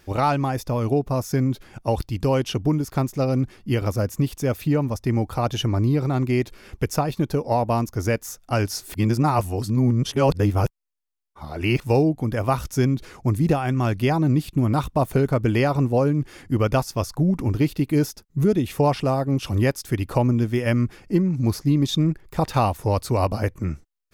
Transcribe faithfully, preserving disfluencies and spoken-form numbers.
Moralmeister Europas sind, auch die deutsche Bundeskanzlerin, ihrerseits nicht sehr firm, was demokratische Manieren angeht, bezeichnete Orbáns Gesetz als Vogue und erwacht sind und wieder einmal gerne nicht nur Nachbarvölker belehren wollen über das, was gut und richtig ist, würde ich vorschlagen, schon jetzt für die kommende W M im muslimischen Katar vorzuarbeiten.